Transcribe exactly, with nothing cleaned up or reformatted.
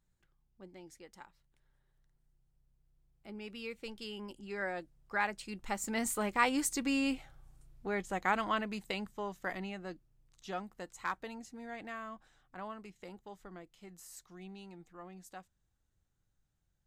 when things get tough. And maybe you're thinking you're a gratitude pessimist like I used to be, where it's like, I don't want to be thankful for any of the junk that's happening to me right now. I don't want to be thankful for my kids screaming and throwing stuff